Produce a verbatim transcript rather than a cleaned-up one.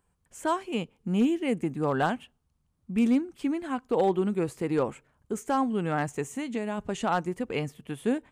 Sahi neyi reddediyorlar? Bilim kimin haklı olduğunu gösteriyor. İstanbul Üniversitesi Cerrahpaşa Adli Tıp Enstitüsü